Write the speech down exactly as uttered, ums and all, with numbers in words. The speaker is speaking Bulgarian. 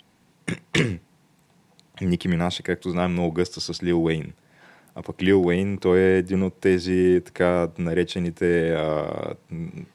Ники Минаж, както знаем, много гъста с Лил Уейн. А пък Лил Уейн, той е един от тези така наречените а,